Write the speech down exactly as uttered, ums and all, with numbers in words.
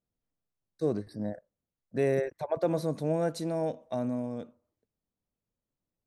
そうですね。で、たまたまその友達の、あの